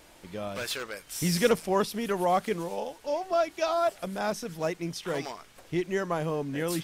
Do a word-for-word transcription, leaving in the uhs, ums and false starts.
God. Pleasure bits. He's gonna force me to rock and roll. Oh my God! A massive lightning strike hit near my home, nearly